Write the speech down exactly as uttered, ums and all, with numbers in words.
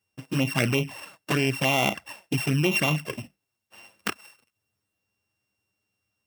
me salvé por esa, ese desastre.